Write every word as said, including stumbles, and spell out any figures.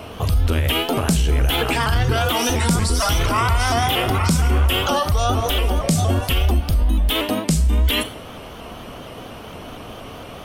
Otto è Passerà.